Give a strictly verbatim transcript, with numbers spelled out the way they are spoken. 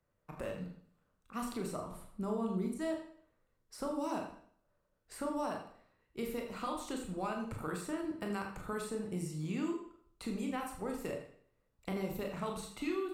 happen. Ask yourself, no one reads it? So what? So what? If it helps just one person and that person is you, to me, that's worth it. And if it helps two,